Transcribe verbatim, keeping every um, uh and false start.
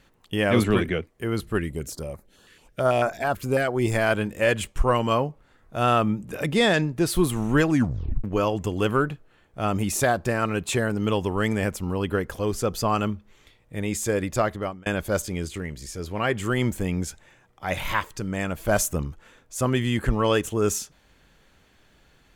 Yeah, it, it was, was really pretty, good. It was pretty good stuff. Uh, after that, we had an Edge promo. Um, again, this was really well delivered. Um, he sat down in a chair in the middle of the ring. They had some really great close-ups on him. And he said, he talked about manifesting his dreams. He says, when I dream things, I have to manifest them. Some of you can relate to this.